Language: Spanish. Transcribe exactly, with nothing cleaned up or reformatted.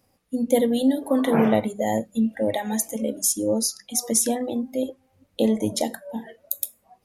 Intervino con regularidad en programas televisivos, especialmente el de Jack Paar.